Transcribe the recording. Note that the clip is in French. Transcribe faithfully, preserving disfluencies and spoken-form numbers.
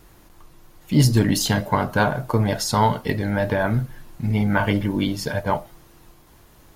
Fils de Lucien Cointat, commerçant, et de Madame, née Marie-Louise Adam.